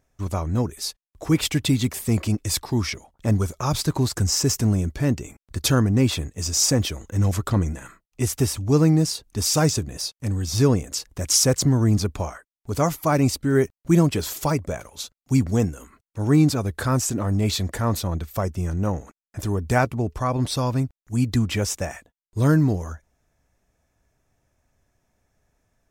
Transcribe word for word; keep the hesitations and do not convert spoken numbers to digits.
without notice. Quick strategic thinking is crucial, and with obstacles consistently impending, determination is essential in overcoming them. It's this willingness, decisiveness, and resilience that sets Marines apart. With our fighting spirit, we don't just fight battles, we win them. Marines are the constant our nation counts on to fight the unknown, and through adaptable problem solving, we do just that. Learn more